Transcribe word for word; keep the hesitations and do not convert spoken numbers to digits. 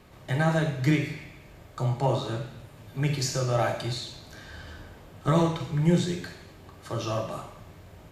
Another Greek composer, Mikis Theodorakis, wrote music for Zorba.